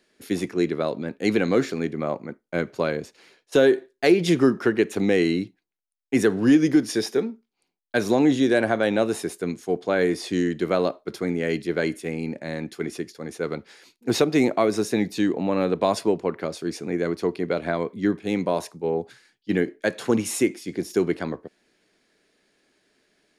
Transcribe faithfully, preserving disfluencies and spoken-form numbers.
physically development, even emotionally development uh, players. So age group cricket to me is a really good system, as long as you then have another system for players who develop between the age of eighteen and twenty-six, twenty-seven. It was something I was listening to on one of the basketball podcasts recently. They were talking about how European basketball, you know, at twenty-six, you could still become a pro.